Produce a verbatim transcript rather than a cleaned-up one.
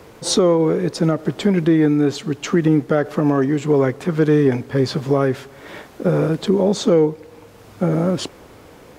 So it's an opportunity in this retreating back from our usual activity and pace of life uh, to also uh,